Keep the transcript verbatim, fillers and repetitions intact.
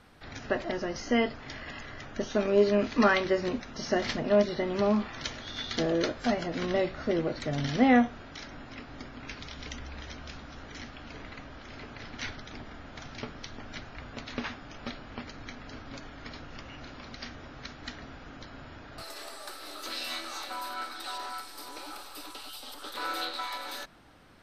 But as I said, for some reason mine doesn't decide to make noises anymore, so I have no clue what's going on there.